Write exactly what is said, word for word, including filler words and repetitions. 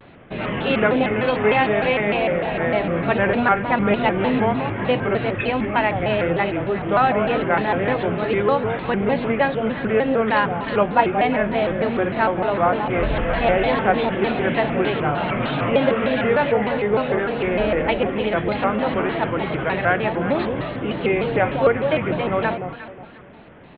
y los miembros de formar mecanismos de protección para que el agricultor y el ganadero, como digo, pues no sigan sufriendo los vaivenes de un mercado global que ellos también siempre perjudican. Y en definitiva, como digo, hay que seguir apostando por esa política agraria común y que se afuerce y que tenga una